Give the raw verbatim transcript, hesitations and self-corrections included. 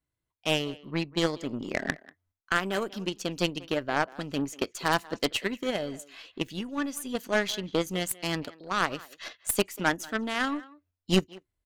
a rebuilding year. I know it can be tempting to give up when things get tough, but the truth is, if you want to see a flourishing business and life six months from now, you've